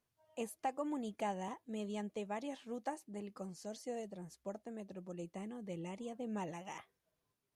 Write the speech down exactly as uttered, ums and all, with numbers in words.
Está comunicada mediante varias rutas del Consorcio de Transporte Metropolitano del Área de Málaga.